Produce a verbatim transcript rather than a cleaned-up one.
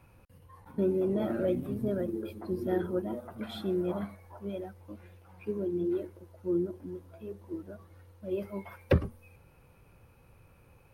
na nyina bagize bati tuzahora dushimira kubera ko twiboneye ukuntu umuteguro wa Yehova